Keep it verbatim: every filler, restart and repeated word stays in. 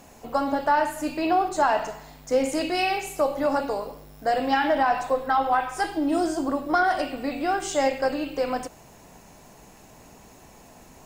હુકમ થતા સીપીનો ચાર્જ જે સીપીએ સોંપ્યો હતો દરમિયાન રાજકોટના વોટ્સએપ ન્યૂઝ ગ્રુપમાં એક વિડીયો શેર કરી તેમજ